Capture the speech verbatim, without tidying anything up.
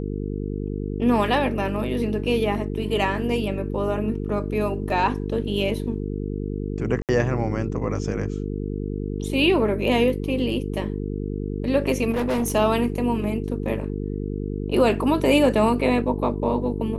No, la verdad no, yo siento que ya estoy grande y ya me puedo dar mis propios gastos y eso. ¿Tú crees que ya es el momento para hacer eso? Sí, yo creo que ya yo estoy lista. Es lo que siempre he pensado en este momento, pero igual como te digo, tengo que ver poco a poco cómo